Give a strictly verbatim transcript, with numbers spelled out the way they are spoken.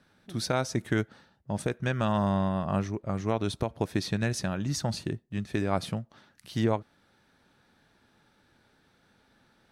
Tout ça, c'est que, en fait, même un, un, jou- un joueur de sport professionnel, c'est un licencié d'une fédération qui organise